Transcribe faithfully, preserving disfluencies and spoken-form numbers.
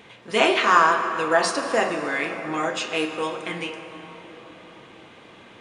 They have the rest of February, March, April, and the